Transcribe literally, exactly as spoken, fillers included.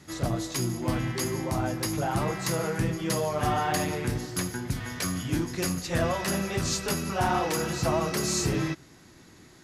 Starts to wonder why the clouds are in your eyes. You can tell them it's the flowers on the city.